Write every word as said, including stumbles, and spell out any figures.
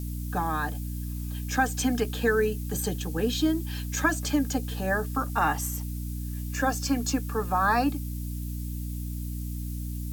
God. Trust Him to carry the situation. Trust Him to care for us. Trust Him to provide